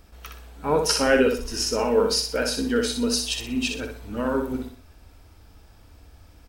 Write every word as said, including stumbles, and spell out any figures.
Outside of these hours, passengers must change at Norwood.